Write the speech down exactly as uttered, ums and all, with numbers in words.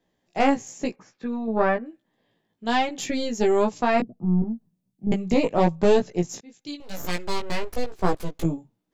S six two one nine three zero five R, and date of birth is fifteen December nineteen forty-two.